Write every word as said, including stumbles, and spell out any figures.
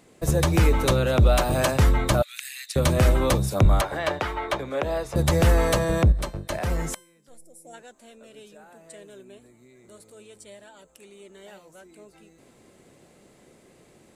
सकी तो रबा है, अब जो है वो समा है, तुम रह सके। दोस्तों स्वागत है मेरे यूट्यूब चैनल में। दोस्तों ये चेहरा आपके लिए नया होगा क्योंकि